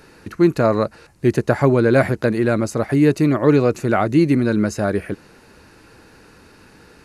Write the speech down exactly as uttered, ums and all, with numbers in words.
وينتر لتتحول لاحقا إلى مسرحية عرضت في العديد من المسارح.